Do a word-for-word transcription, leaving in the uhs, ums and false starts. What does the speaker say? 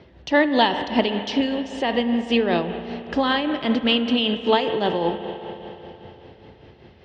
Turn left heading two seven zero. Climb and maintain flight level.